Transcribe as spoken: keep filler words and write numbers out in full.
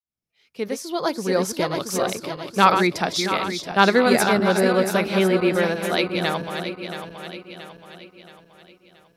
Okay, this is what like real skin looks like, like not retouched skin. Not, retouched. Not everyone's yeah. skin literally looks like Hailey Bieber that's like, you know,